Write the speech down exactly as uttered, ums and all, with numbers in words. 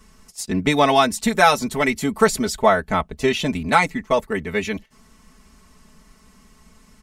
In B one oh one's two thousand twenty-two Christmas Choir Competition, the ninth through twelfth grade division,